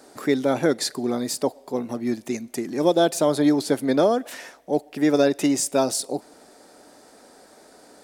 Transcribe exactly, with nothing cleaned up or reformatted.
Skilda högskolan i Stockholm har bjudit in till. Jag var där tillsammans med Josef Minör och vi var där i tisdags och